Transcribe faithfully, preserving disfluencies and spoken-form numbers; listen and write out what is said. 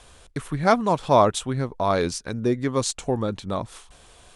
If we have not hearts, we have eyes, and they give us torment enough.